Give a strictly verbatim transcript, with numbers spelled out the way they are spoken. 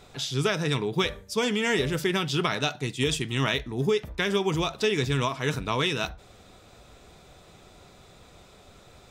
实在太像芦荟，所以鸣人也是非常直白的给绝取名为芦荟。该说不说，这个形容还是很到位的。